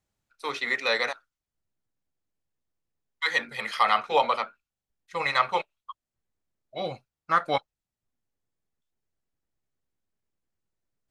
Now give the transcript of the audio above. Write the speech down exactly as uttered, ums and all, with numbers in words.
สู้ชีวิตเลยก็ได้เคยเห็นเห็นข่าวน้ำท่วมป่ะครับช่วงนี้น้ำท่วมโอ้น่ากลัว